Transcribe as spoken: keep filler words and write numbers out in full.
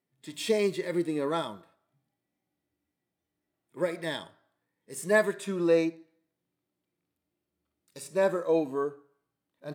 to change everything around. Right now. It's never too late. It's never over.